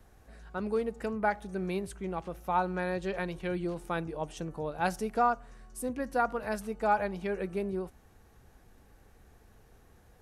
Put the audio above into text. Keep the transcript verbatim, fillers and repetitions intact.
I'm going to come back to the main screen of a file manager, and here you'll find the option called S D card. Simply tap on S D card, and here again you'll